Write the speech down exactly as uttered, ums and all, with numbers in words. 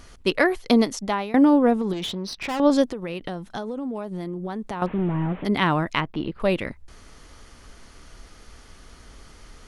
The Earth in its diurnal revolutions travels at the rate of a little more than one thousand miles an hour at the equator.